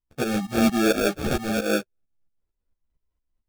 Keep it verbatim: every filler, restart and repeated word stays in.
maybe a, a,